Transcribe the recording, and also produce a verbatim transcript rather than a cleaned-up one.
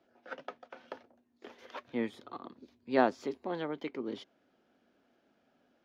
Here's, um, yeah, six points are ridiculous.